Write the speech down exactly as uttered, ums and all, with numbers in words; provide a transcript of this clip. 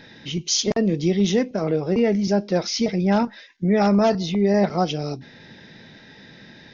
égyptienne dirigée par le réalisateur syrien Muhammad Zuhair Rajab.